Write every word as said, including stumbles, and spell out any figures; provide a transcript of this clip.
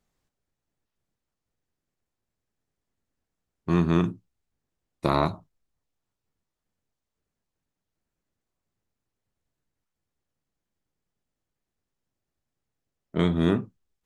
Uhum, tá. Uhum.